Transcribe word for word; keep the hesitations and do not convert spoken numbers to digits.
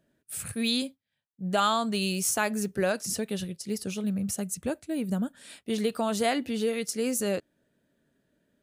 fruits dans des sacs Ziploc. C'est sûr que je réutilise toujours les mêmes sacs Ziploc, là, évidemment. Puis je les congèle, puis je les réutilise... Euh,